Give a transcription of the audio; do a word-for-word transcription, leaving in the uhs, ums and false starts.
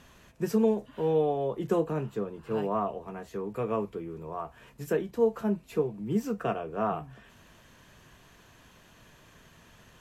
でその伊藤館長に今日はお話を伺うというのは、はい、実は伊藤館長自らが、